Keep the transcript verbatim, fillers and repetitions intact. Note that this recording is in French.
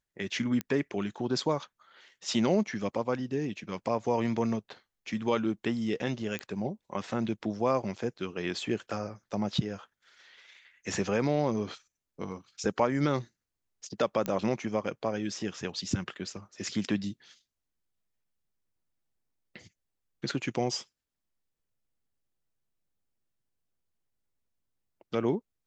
et tu lui payes pour les cours des soirs. Sinon, tu vas pas valider et tu vas pas avoir une bonne note. Tu dois le payer indirectement afin de pouvoir en fait réussir ta, ta matière. Et c'est vraiment, euh, euh, c'est pas humain. Si t'as pas d'argent, tu vas ré- pas réussir. C'est aussi simple que ça. C'est ce qu'il te dit. Qu'est-ce que tu penses? Allô?